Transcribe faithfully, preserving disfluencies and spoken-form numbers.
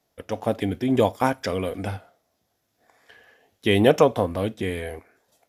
trong khoa tiền tiếng giọt cá trở lợn ta chị nhớ trong thằng đó chị